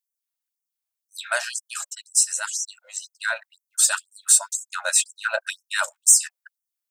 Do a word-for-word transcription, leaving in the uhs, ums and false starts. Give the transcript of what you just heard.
L'image limitée de ces archives musicales est conservée au Centre international Albert Roussel.